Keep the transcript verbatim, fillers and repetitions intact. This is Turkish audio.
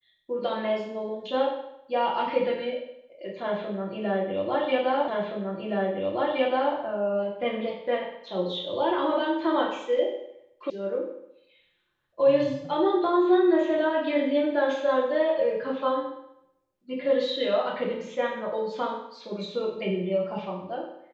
Buradan mezun olunca ya akademi, eee, tarafından ilerliyorlar ya da tarafından ilerliyorlar ya da, eee, devlette çalışıyorlar ama ben tam aksi O Hı yüz hı. ama bazen mesela girdiğim derslerde, eee, kafam bir karışıyor. Akademisyen mi olsam sorusu beliriyor kafamda.